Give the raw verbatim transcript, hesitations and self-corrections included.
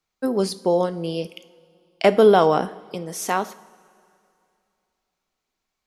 He was born near Ebilowa in the South